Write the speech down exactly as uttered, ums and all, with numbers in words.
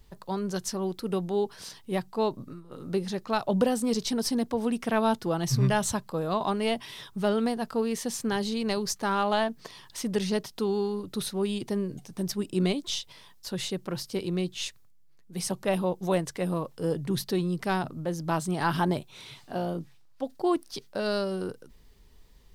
tak on za celou tu dobu, jako bych řekla, obrazně řečeno si nepovolí kravatu a nesundá hmm. sako. Jo? On je velmi takový, se snaží neustále si držet tu, tu svoji, ten, ten svůj image, což je prostě image vysokého vojenského uh, důstojníka bez bázně a hany. Uh, pokud uh,